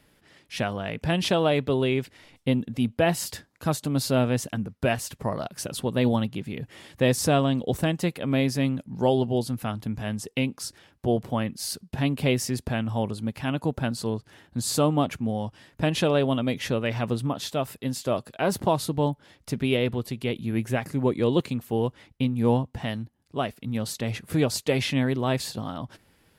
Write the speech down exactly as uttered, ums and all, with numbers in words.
Chalet. Pen Chalet believe in the best customer service and the best products. That's what they want to give you. They're selling authentic, amazing rollables and fountain pens, inks, ballpoints, pen cases, pen holders, mechanical pencils, and so much more. Pen Chalet want to make sure they have as much stuff in stock as possible to be able to get you exactly what you're looking for in your pen life, in your station for your stationary lifestyle.